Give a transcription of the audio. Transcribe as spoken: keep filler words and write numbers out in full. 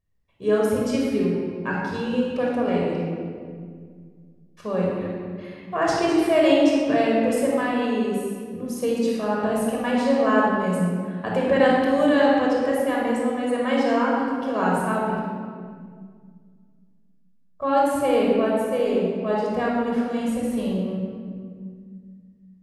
E eu senti frio, aqui em Porto Alegre. Foi. Eu acho que é diferente, é, por ser mais, não sei te falar, parece que é mais gelado mesmo. A temperatura pode até ser a mesma, mas é mais gelado do que lá, sabe? Pode ser, pode ser, pode ter alguma influência sim.